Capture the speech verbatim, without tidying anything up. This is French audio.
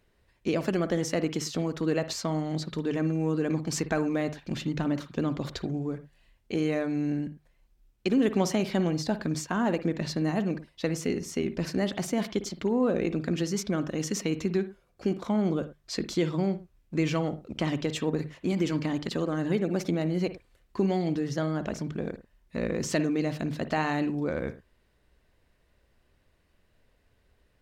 Et en fait, je m'intéressais à des questions autour de l'absence, autour de l'amour, de l'amour qu'on ne sait pas où mettre, qu'on finit par mettre un peu n'importe où. Et, euh, et donc, j'ai commencé à écrire mon histoire comme ça, avec mes personnages. Donc, j'avais ces, ces personnages assez archétypaux. Et donc, comme je disais, ce qui m'a intéressé, ça a été de comprendre ce qui rend des gens caricaturaux. Il y a des gens caricaturaux dans la vraie vie. Donc, moi, ce qui m'a amusé, c'est comment on devient, par exemple, euh, Salomé la femme fatale ou... Euh,